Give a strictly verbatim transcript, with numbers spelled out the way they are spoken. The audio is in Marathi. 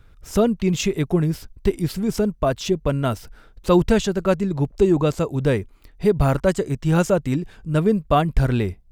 सन तीनशे एकोणीस ते इसवी सन पाचशे पन्नास चौथ्या शतकातील गुप्त युगाचा उदय हे भारताच्या इतिहासातील नवीन पान ठरले.